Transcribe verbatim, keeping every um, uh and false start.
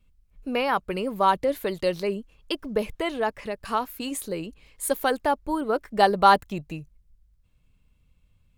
ਮੈਂ ਆਪਣੇ water filter ਲਈ ਇੱਕ ਬਿਹਤਰ ਰੱਖ ਰਖਾਅ ਫੀਸ ਲਈ ਸਫ਼ਲਤਾਪੂਰਵਕ ਗੱਲਬਾਤ ਕੀਤੀ